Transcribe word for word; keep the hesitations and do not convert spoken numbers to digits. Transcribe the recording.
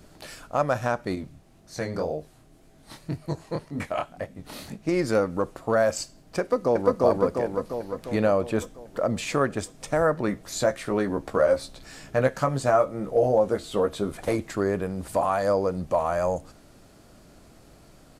I'm a happy single guy. He's a repressed, typical, typical Republican, Republican, you know, just, I'm sure, just terribly sexually repressed. And it comes out in all other sorts of hatred and vile and bile.